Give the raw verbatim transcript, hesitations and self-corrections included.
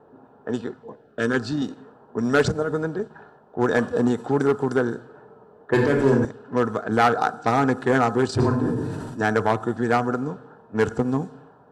എനിക്ക് എനർജി ഉന്മേഷം നൽകുന്നുണ്ട്. എനിക്ക് കൂടുതൽ കൂടുതൽ കിട്ടരുതെന്ന് ഇങ്ങോട്ട് എല്ലാ താഴെ കേണ് അപേക്ഷിച്ചുകൊണ്ട് ഞാൻ എൻ്റെ വാക്കുകൾക്ക് വിരാമിടുന്നു, നിർത്തുന്നു.